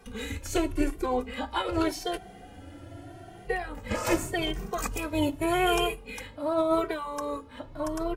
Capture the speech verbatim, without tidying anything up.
Shut this door. I'm gonna shut down. I said fuck everything. Oh no. Oh